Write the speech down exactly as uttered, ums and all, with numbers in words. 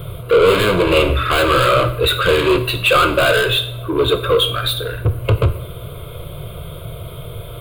The origin of the name Hymera is credited to John Bathurst, who was a postmaster.